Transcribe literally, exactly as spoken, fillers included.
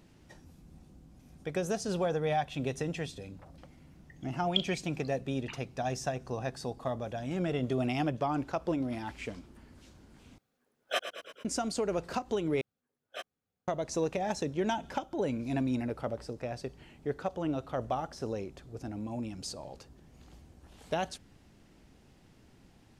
Because this is where the reaction gets interesting. I mean, how interesting could that be to take dicyclohexyl carbodiimide and do an amide bond coupling reaction? In some sort of a coupling reaction with carboxylic acid, you're not coupling an amine and a carboxylic acid, you're coupling a carboxylate with an ammonium salt. That's